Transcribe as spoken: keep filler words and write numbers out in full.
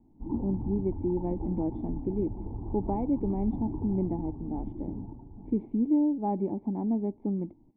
Und wie wird sie jeweils in Deutschland gelebt? Wo beide Gemeinschaften Minderheiten darstellen. Für viele war die Auseinandersetzung mit